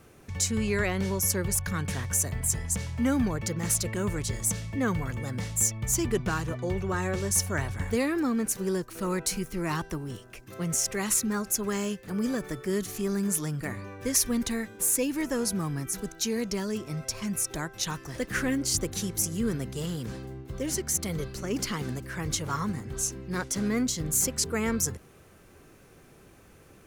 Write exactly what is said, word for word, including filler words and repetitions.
Two-year annual service contract sentences. No more domestic overages. No more limits. Say goodbye to old wireless forever. There are moments we look forward to throughout the week, when stress melts away and we let the good feelings linger. This winter, savor those moments with Ghirardelli Intense Dark Chocolate, the crunch that keeps you in the game. There's extended playtime in the crunch of almonds, not to mention six grams of